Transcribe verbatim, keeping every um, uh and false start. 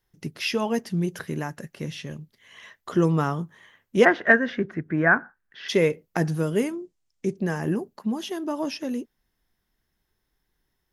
תקשורת מתחילת הקשר. כלומר, יש איזושהי ציפייה שהדברים יתנהלו כמו שהם בראש שלי.